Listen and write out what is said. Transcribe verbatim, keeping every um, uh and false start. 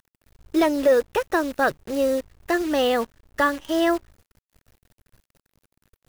Lần lượt các con vật như con mèo, con heo,